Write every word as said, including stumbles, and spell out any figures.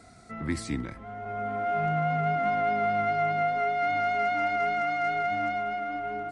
Visine.